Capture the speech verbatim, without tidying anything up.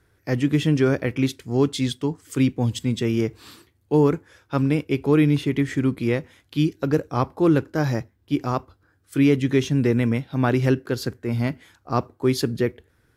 Education जो है at least वो चीज़ तो फ्री पहुंचनी चाहिए। और हमने एक और इनिशिएटिव शुरू किया है कि अगर आपको लगता है कि आप फ्री एजुकेशन देने में हमारी हेल्प कर सकते हैं, आप कोई सब्जेक्ट